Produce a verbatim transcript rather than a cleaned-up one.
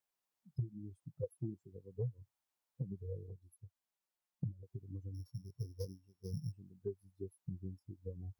Je ne suis pas fou, c'est d'abord, on voudrait dire. Ale kiedy możemy sobie pozwolić, że, żeby bez dziecka więcej w domu